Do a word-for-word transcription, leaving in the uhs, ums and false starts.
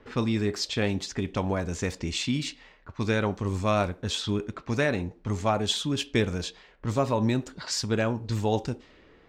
falida exchange de criptomoedas F T X, que, puderam provar as sua, que puderem provar as suas perdas, provavelmente receberão de volta